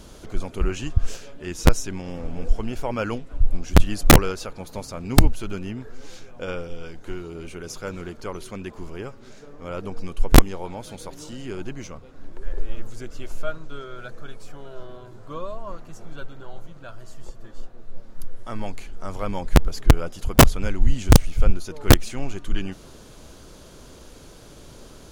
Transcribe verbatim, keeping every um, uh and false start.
quelques anthologies. Et ça, c'est mon, mon premier format long. Donc, j'utilise pour la circonstance un nouveau pseudonyme euh, que je laisserai à nos lecteurs le soin de découvrir. Voilà, donc nos trois premiers romans sont sortis euh, début juin. Et vous étiez fan de la collection Gore. Qu'est-ce qui vous a donné envie de la ressusciter ? Un manque, un vrai manque. Parce que à titre personnel, oui, je suis fan de cette collection. J'ai tous les numéros.